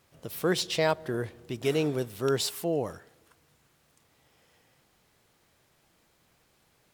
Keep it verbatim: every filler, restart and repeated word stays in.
the first chapter, beginning with verse four.